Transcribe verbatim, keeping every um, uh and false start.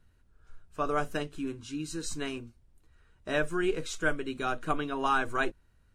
Father, I thank you in Jesus' name. Every extremity, God, coming alive right